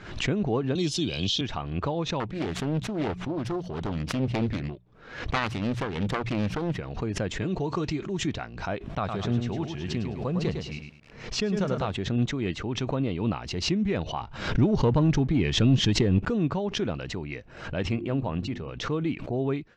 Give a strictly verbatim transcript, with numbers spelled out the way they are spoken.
全国人力资源市场高校毕业生就业服务周活动今天闭幕。大型校园招聘双选会在全国各地陆续展开，大学生求职进入关键期。现在的大学生就业求职观念有哪些新变化？如何帮助毕业生实现更高质量的就业？来听央广记者车丽、郭威